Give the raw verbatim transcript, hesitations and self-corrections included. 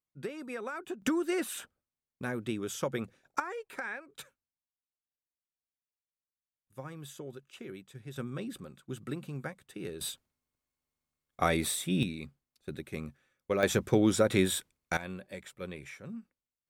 they be allowed to do this? Now Dee was sobbing. I can't. Vimes saw that Cheery, to his amazement, was blinking back tears. I see, said the king. Well, I suppose that is an explanation.